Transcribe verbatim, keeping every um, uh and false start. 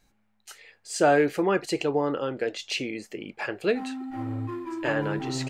So for my particular one, I'm going to choose the pan flute, and I'm just